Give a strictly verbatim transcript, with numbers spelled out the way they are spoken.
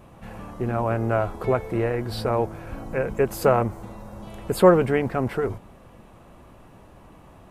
you know, and uh, collect the eggs. So it's, um, it's sort of a dream come true.